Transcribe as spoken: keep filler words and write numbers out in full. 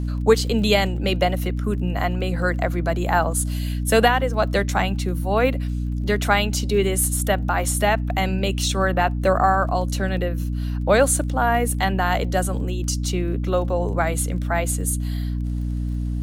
which in the end may benefit Putin and may hurt everybody else. So that is what they're trying to avoid. They're trying to do this step by step and make sure that there are alternative oil supplies and that it doesn't lead to global rise in prices.